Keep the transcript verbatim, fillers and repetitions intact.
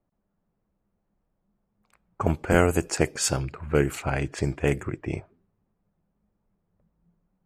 Compare the checksum to verify its integrity.